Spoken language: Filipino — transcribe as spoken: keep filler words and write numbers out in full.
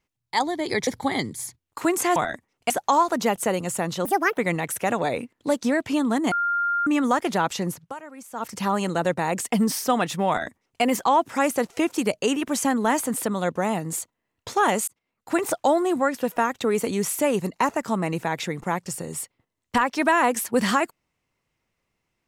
Elevate your trip with Quince. Quince has more. It's all the jet-setting essentials you'll want for your next getaway, like European linen, premium luggage options, buttery soft Italian leather bags, and so much more. And is all priced at fifty to eighty percent less than similar brands. Plus, Quince only works with factories that use safe and ethical manufacturing practices. Pack your bags with high